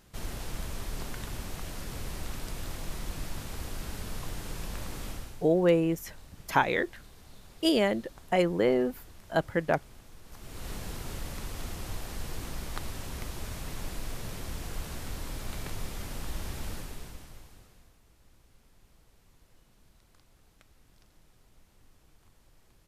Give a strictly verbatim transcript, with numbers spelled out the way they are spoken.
Always tired, and I live a productive.